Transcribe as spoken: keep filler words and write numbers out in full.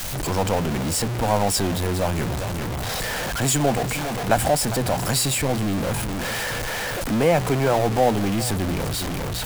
aujourd'hui en deux mille dix-sept, pour avancer des arguments. Résumons donc, la France était en récession en deux mille neuf, mais a connu un rebond en deux mille dix et deux mille onze.